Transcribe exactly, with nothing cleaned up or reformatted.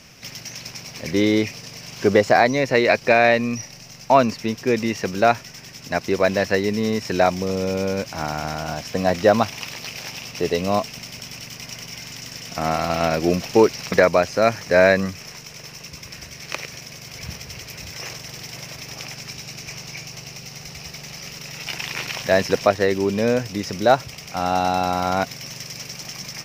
Jadi kebiasaannya saya akan on sprinkler di sebelah napi pandan saya ni selama aa, setengah jam lah. Saya tengok aa, rumput dah basah dan dan selepas saya guna di sebelah aa,